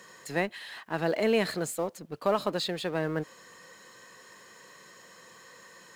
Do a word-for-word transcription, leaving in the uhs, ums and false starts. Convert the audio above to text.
אבל אין לי הכנסות בכל החודשים שבהם אני